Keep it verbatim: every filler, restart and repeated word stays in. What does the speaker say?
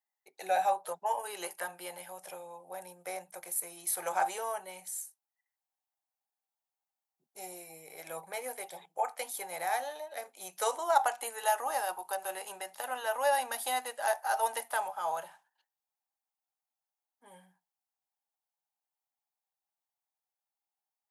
Los automóviles también es otro buen invento que se hizo, los aviones, eh, los medios de transporte en general, eh, y todo a partir de la rueda, porque cuando le inventaron la rueda, imagínate a, a dónde estamos ahora. Mm.